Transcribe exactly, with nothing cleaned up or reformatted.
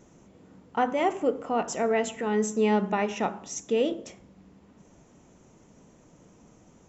are there food courts or restaurants near Bishopsgate